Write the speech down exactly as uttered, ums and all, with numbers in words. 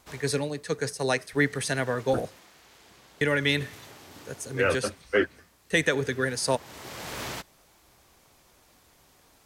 because it only took us to like three percent of our goal. You know what I mean? That's, I mean, yeah, just take that with a grain of salt.